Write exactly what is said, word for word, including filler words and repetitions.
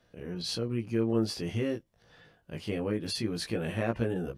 There's so many good ones to hit. I can't wait to see what's going to happen in the